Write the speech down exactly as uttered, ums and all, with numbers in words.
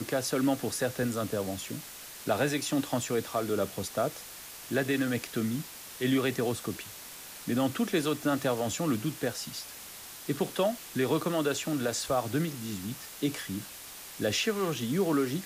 le cas seulement pour certaines interventions, la résection transurétrale de la prostate, l'adénomectomie et l'urétéroscopie. Mais dans toutes les autres interventions, le doute persiste. Et pourtant, les recommandations de l'A S F A R deux mille dix-huit écrivent « La chirurgie urologique